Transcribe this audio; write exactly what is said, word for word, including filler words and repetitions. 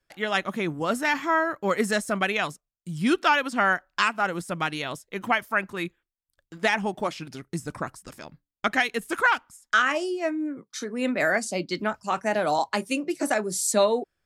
You're like, okay, was that her or is that somebody else? You thought it was her. I thought it was somebody else. And quite frankly, that whole question is the, is the crux of the film. Okay, it's the crux. I am truly embarrassed. I did not clock that at all. I think because I was so